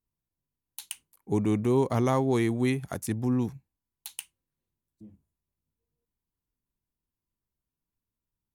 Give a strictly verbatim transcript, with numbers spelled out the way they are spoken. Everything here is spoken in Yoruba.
òdòdó aláwọ̀ ewé àti búlúù,